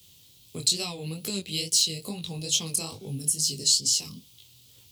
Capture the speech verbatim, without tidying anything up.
我知道我们个别且共同的创造我们自己的形象。